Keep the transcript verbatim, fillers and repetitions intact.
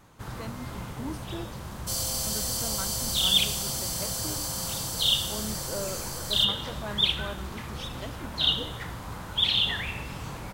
ständig und hustet. Und das ist an manchen Tagen wirklich sehr heftig. Und äh, das macht er vor allem, bevor er dann richtig sprechen kann.